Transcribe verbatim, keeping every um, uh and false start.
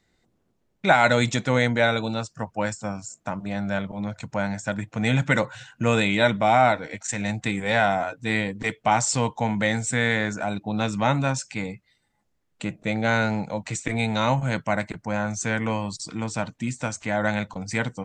Claro, y yo te voy a enviar algunas propuestas también de algunos que puedan estar disponibles, pero lo de ir al bar, excelente idea. De, de paso, convences a algunas bandas que, que tengan o que estén en auge para que puedan ser los, los artistas que abran el concierto.